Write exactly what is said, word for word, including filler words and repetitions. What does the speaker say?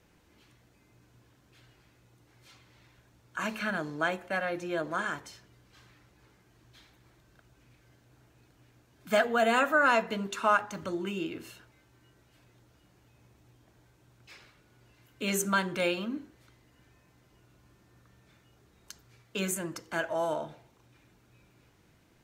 I kind of like that idea a lot. That whatever I've been taught to believe is mundane isn't at all.